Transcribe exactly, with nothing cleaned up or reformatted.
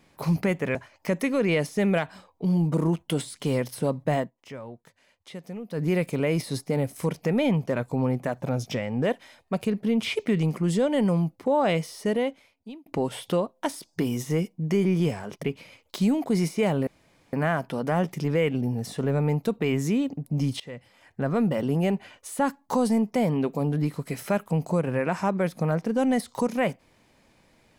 Competere la categoria sembra un brutto scherzo, a bad joke. Ci ha tenuto a dire che lei sostiene fortemente la comunità transgender, ma che il principio di inclusione non può essere imposto a spese degli altri. Chiunque si sia allenato ad alti livelli nel sollevamento pesi, dice la Van Bellingen, sa cosa intendo quando dico che far concorrere la Hubbard con altre donne è scorretto.